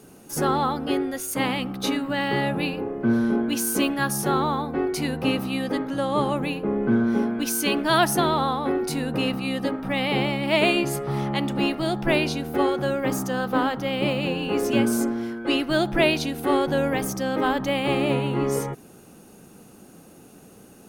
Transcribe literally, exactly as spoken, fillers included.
Song in the sanctuary, we sing our song to give you the glory. We sing our song to give you the praise, and we will praise you for the rest of our days. Yes, we will praise you for the rest of our days.